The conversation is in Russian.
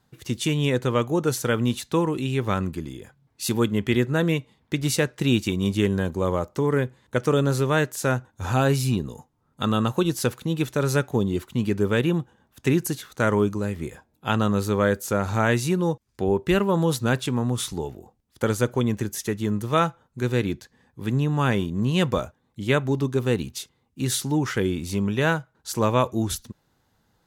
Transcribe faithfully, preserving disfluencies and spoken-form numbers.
в течение этого года сравнить Тору и Евангелие. Сегодня перед нами пятьдесят третья недельная глава Торы, которая называется Гаазину. Она находится в книге Второзакония, в книге Деварим, в тридцать второй главе. Она называется Гаазину по первому значимому слову. Второзаконие тридцать один два говорит: «Внимай, небо, я буду говорить, и слушай, земля, слова уст».